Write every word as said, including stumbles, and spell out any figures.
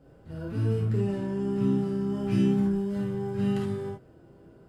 Have a good